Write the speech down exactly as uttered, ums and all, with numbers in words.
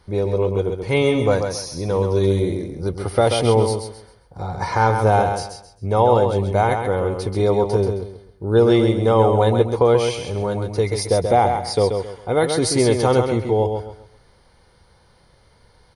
be a little bit of pain, but, you know, the, the professionals uh, have that knowledge and background to be able to really know when to push and when to take a step back. So I've actually seen a ton of people